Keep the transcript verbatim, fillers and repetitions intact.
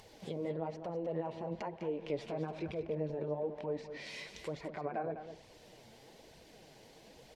y en el bastón de la santa que, que está en África y que desde luego pues, pues acabará de